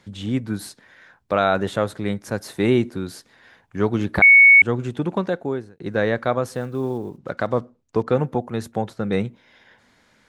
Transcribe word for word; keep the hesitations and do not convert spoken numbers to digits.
pedidos para deixar os clientes satisfeitos, jogo de carta, jogo de tudo quanto é coisa. E daí acaba sendo, acaba tocando um pouco nesse ponto também.